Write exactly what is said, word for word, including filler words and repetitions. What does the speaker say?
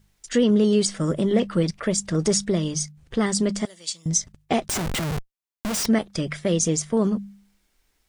Extremely useful in liquid crystal displays, plasma televisions, et cetera. Asymmetric phases form